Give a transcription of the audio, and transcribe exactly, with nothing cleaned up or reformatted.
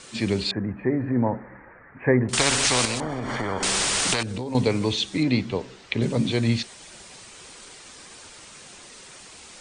del sedicesimo c'è il terzo annunzio del dono dello Spirito che l'Evangelista